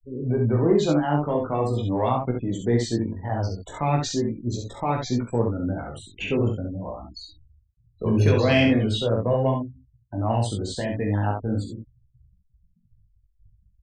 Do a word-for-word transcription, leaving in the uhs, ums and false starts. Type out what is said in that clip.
the, the reason alcohol causes neuropathy is basically it has a toxic, is a toxic for the nerves. It kills the neurons. So it kills the brain and the cerebellum, and also the same thing happens